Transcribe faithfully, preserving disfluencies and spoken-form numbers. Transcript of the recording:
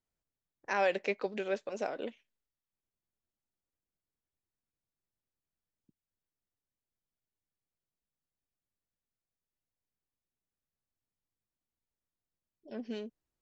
A ver, ¿qué cumple responsable? Ujú.